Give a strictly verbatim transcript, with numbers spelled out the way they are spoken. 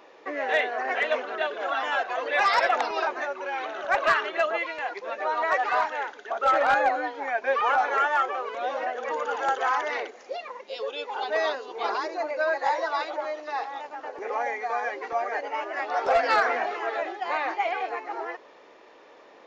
Hei, கையில புடிச்சா ஊத்துவாங்க. கட்டா நீங்க ஊதிங்க. ஏய் உருவி குடுங்க. ஆரி கொடுங்க கையில வாங்கிட்டு போயிருங்க. இங்க வாங்க, இங்க வாங்க, இங்க வாங்க.